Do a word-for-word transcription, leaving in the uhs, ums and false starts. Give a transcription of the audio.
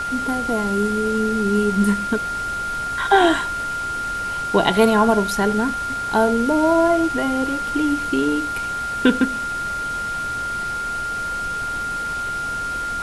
انت بعيد. واغاني عمر وسلمى، الله يبارك لي فيك.